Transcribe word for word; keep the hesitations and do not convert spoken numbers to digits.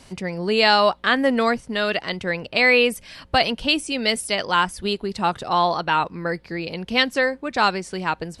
entering Leo and the North Node entering Aries. But in case you missed it last week, we talked all about Mercury in Cancer, which obviously happens